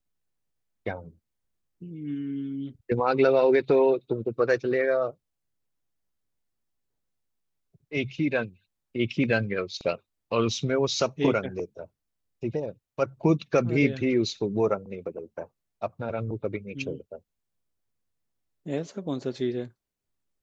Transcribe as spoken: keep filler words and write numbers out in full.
क्या हूँ? हम्म, दिमाग लगाओगे तो तुमको पता चलेगा। एक ही रंग, एक ही रंग है उसका, और उसमें वो सबको ठीक है। रंग देता है। ठीक है। पर खुद कभी अरे भी उसको वो रंग नहीं बदलता है। अपना रंग वो कभी नहीं हम्म, छोड़ता। ऐसा कौन सा चीज है?